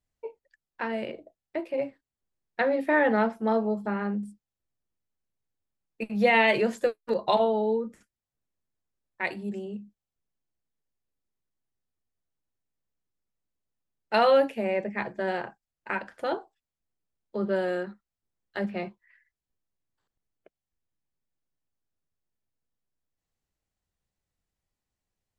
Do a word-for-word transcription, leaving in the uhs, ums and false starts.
I okay. I mean, fair enough. Marvel fans. Yeah, you're still old at uni. Oh, okay. The cat, the actor or the okay.